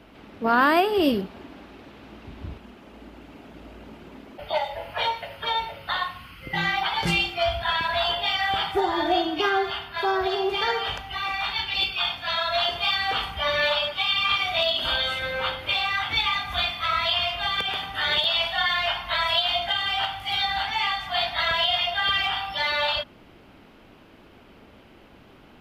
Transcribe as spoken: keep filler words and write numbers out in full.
Why? Falling down, falling down.